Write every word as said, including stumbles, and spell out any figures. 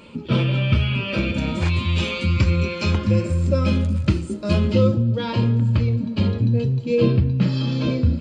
The sun is on the rising again.